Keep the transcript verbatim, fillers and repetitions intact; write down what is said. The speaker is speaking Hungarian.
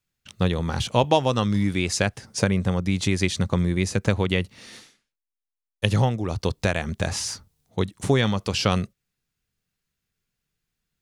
Nagyon más. Abban van a művészet, szerintem a dé jézésnek a művészete, hogy egy, egy hangulatot teremtesz, hogy folyamatosan